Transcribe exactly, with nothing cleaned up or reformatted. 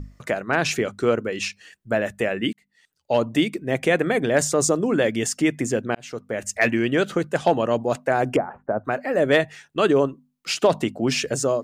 akár másfél körbe is beletellik, addig neked meg lesz az a nulla egész két másodperc előnyöd, hogy te hamarabb adtál gázt. Tehát már eleve nagyon statikus ez a